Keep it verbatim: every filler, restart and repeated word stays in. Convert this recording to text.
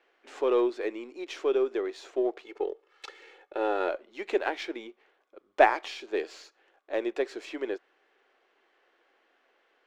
photos, and in each photo there is four people. Uh, you can actually batch this, and it takes a few minutes.